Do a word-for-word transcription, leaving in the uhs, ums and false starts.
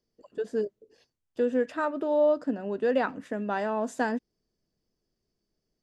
就是就是差不多，可能我觉得两升吧，要三。